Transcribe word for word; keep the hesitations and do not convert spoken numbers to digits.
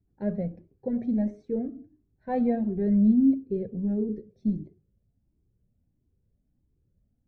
avec compilation, Higher Learning et Roadkill.